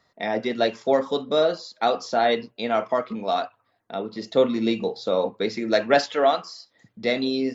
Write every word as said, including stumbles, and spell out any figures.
And I did like four khutbahs outside in our parking lot, uh, which is totally legal. So basically like restaurants, Denny's,